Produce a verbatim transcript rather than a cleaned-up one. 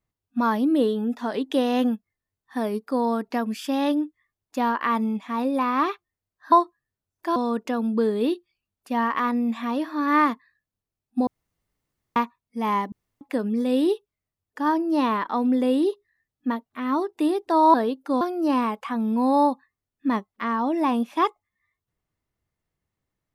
mỏi miệng thổi kèn, hỡi cô trồng sen, cho anh hái lá. Hô, cô trồng bưởi, cho anh hái hoa. Một là Cụm Lý, con nhà ông Lý, mặc áo tía tô. Hỡi cô con nhà thằng Ngô, mặc áo lan khách.